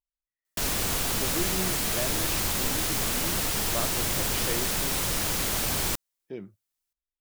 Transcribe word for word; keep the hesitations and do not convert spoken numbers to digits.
The vision vanished immediately, but it had shaken him.